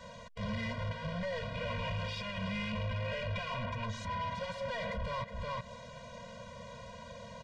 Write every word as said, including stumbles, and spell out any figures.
Scegli il campus, ti aspetto.